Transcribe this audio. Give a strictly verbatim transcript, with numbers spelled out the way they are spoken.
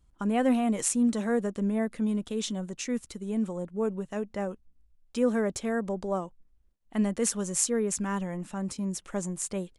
On the other hand, it seemed to her that the mere communication of the truth to the invalid would, without doubt, deal her a terrible blow, and that this was a serious matter in Fantine's present state.